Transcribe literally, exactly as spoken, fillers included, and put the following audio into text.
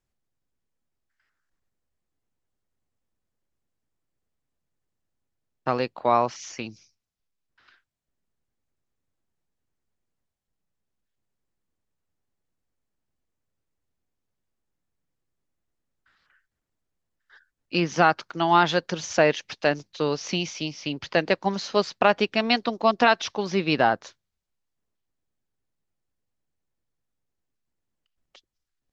Tal e qual, sim. Exato, que não haja terceiros, portanto, sim, sim, sim. Portanto, é como se fosse praticamente um contrato de exclusividade.